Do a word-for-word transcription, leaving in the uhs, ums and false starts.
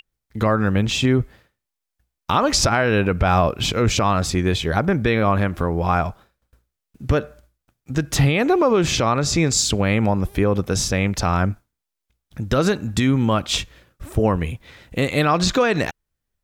Gardner Minshew. I'm excited about O'Shaughnessy this year. I've been big on him for a while. But the tandem of O'Shaughnessy and Swaim on the field at the same time doesn't do much for me. And, and I'll just go ahead and